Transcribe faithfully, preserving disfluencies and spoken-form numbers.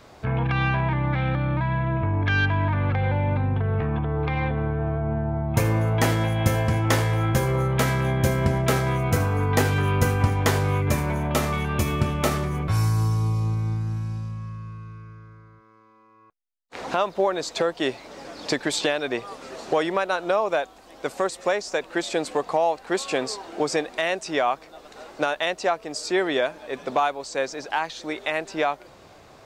How important is Turkey to Christianity? Well, you might not know that the first place that Christians were called Christians was in Antioch. Now, Antioch in Syria, it, the Bible says, is actually Antioch